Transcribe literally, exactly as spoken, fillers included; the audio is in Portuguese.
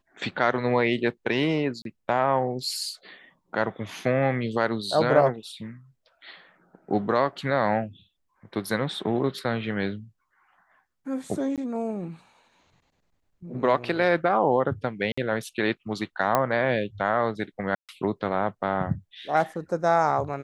ficaram numa ilha presos e tal, ficaram com fome É vários o Brock. anos, assim. O Brock, não. Eu tô dizendo o outro Sanji mesmo. O O, Sanji não. o Brock, ele não- é da hora também, ele é um esqueleto musical, né, e tal, ele come a fruta lá pra... A fruta da alma,